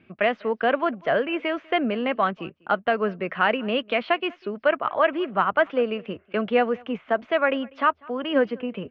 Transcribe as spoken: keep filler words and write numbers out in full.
Impress होकर वो जल्दी से उससे मिलने पहुंची। अब तक उस भिखारी ने केशा की सुपर पावर भी वापस ले ली थी, क्योंकि अब उसकी सबसे बड़ी इच्छा पूरी हो चुकी थी।